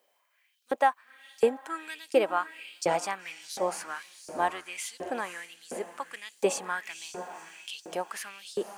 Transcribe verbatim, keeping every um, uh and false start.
またでんぷんがなければジャージャン麺のソースはまるでスープのように水っぽくなってしまうため、結局その日